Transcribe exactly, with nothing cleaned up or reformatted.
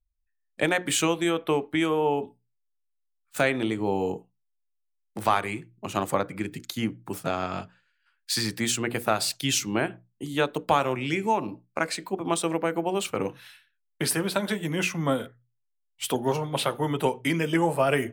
Ένα επεισόδιο το οποίο θα είναι λίγο βαρύ όσον αφορά την κριτική που θα συζητήσουμε και θα ασκήσουμε για το παρολίγων πραξικόπημα στο ευρωπαϊκό ποδόσφαιρο. Πιστεύεις αν ξεκινήσουμε στον κόσμο που μας ακούει με το είναι λίγο βαρύ,